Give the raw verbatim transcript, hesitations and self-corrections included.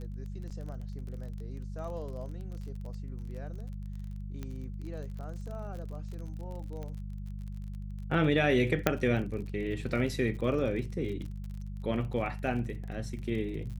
de fin de semana simplemente, ir sábado o domingo, si es posible un viernes, y ir a descansar, a pasear un poco. Ah, mirá, ¿y a qué parte van? Porque yo también soy de Córdoba, ¿viste? Y conozco bastante, así que